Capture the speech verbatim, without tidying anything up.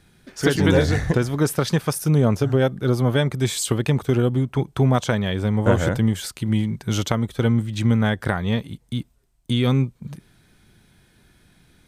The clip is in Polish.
Słuchajcie, że... To jest w ogóle strasznie fascynujące, bo ja rozmawiałem kiedyś z człowiekiem, który robił tłumaczenia i zajmował Aha. się tymi wszystkimi rzeczami, które my widzimy na ekranie i, i, i on...